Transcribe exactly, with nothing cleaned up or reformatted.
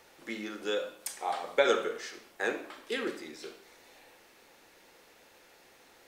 build a better version, and here it is.